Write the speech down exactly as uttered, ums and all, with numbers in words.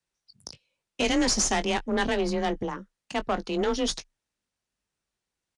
Era necessària una revisió del pla, que aporti nous instruments